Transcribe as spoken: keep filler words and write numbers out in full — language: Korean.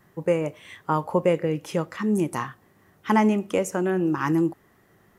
고백, 고백을 기억합니다. 하나님께서는 많은